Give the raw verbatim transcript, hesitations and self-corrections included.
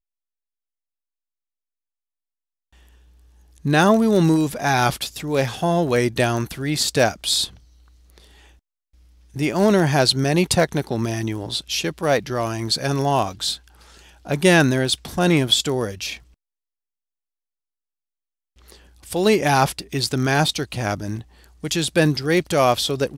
Now we will move aft through a hallway down three steps. The owner has many technical manuals, shipwright drawings, and logs. Again, there is plenty of storage. Fully aft is the master cabin, which has been draped off so that